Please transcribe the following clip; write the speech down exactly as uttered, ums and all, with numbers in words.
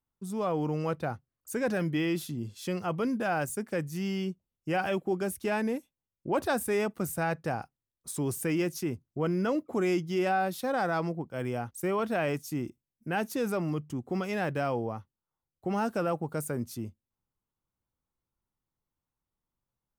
zuwa wurin wata, suka tambaye shi, shin abin da suka ji ya aiko gaskiya ne? Wata sai ya fusata sosai ya ce, wannan kurege ya sharara muku ƙarya. Sai wata ya ce, na ce zan mutu kuma ina dawowa, kuma haka za ku kasance.